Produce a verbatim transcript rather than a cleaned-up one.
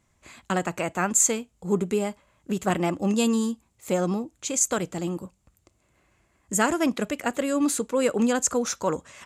ale také tanci, hudbě, výtvarném umění, filmu či storytellingu. Zároveň Tropic Atrium supluje uměleckou školu